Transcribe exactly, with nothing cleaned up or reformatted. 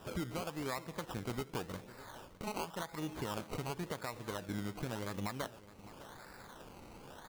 più zero virgola otto per cento di ottobre. Cala anche la produzione, soprattutto a causa della diminuzione della domanda